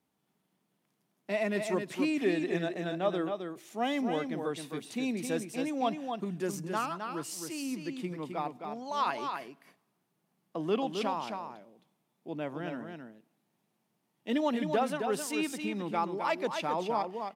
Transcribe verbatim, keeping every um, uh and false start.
And it's and repeated, it's repeated in, a, in, in another, another framework, framework in verse fifteen. He says, anyone, anyone who does, who does not, not receive the kingdom, the kingdom of God, God like a little, a little child, child will never, will enter, never enter it. Anyone who Anyone doesn't, who doesn't receive the kingdom of God like a child will